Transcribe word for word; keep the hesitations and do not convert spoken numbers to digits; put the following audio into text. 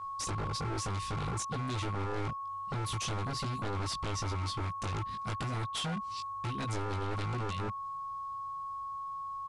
questa cosa, questa differenza. Invece non succede così quando le spese sono svolte a casaccio e l'azienda non deve